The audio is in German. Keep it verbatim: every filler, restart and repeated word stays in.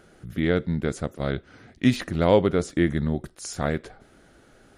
werden. Deshalb, weil ich glaube, dass ihr genug Zeit